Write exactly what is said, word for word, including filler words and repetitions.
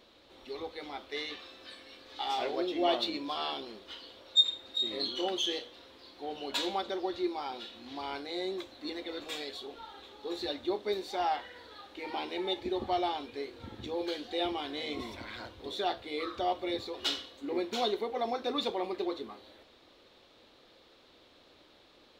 yo lo que maté a un guachimán. guachimán. Sí. Entonces, como yo maté al guachimán, Manén tiene que ver con eso. Entonces, al yo pensar que Manén me tiró para adelante, yo menté a Manén. Exacto. O sea, que él estaba preso. Los veintiún años fue por la muerte de Luisa o por la muerte de Guachimán.